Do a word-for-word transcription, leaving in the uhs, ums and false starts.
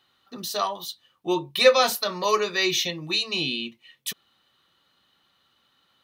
themselves will give us the motivation we need to